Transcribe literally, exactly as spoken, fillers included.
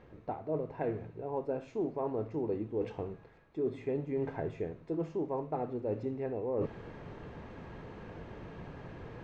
打到了太原，然后在朔方呢筑了一座城，就全军凯旋。这个朔方大致在今天的鄂尔